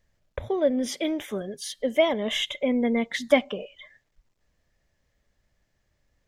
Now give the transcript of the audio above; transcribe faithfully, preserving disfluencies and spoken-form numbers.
Poland's influence vanished in the next decade.